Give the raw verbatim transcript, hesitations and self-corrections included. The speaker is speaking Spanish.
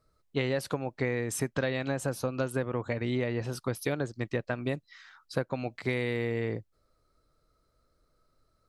Y ellas como que se traían esas ondas de brujería y esas cuestiones, mi tía también. O sea, como que